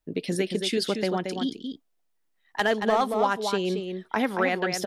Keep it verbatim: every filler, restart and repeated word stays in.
because they because can they choose what they, choose want, what they want to eat. And I and love, I love watching, watching, I have I random, random stuff,